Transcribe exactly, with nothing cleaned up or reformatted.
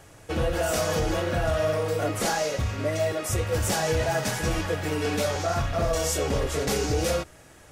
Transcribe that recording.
I'm tired, man, I'm sick and tired, I just need to be on my own, so won't you leave me alone?